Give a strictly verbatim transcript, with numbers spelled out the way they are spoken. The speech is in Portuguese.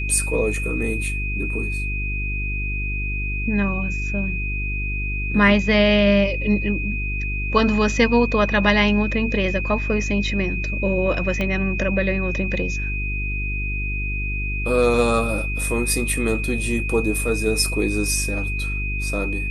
psicologicamente depois. Nossa. Mas é. Quando você voltou a trabalhar em outra empresa, qual foi o sentimento? Ou você ainda não trabalhou em outra empresa? Ah, foi um sentimento de poder fazer as coisas certo, sabe?